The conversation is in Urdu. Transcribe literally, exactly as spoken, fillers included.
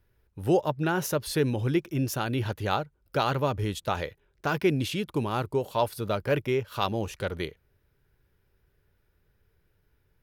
وہ اپنا سب سے مہلک انسانی ہتھیار، کاروا بھیجتا ہے تاکہ نشیت کمار کو خوفزدہ کر کے خاموش کر دے۔